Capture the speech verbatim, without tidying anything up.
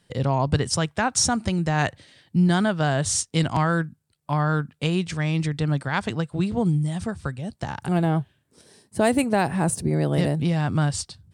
it all. But it's like, that's something that none of us in our our age range or demographic, like we will never forget that. I know. So I think that has to be related. It, yeah, it must.